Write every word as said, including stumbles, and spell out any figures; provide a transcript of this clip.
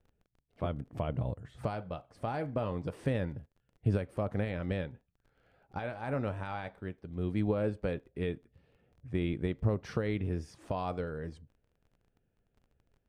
Five five dollars. Five bucks. Five bones. A fin. He's like, fucking hey, I'm in. I, I don't know how accurate the movie was, but it the they portrayed his father as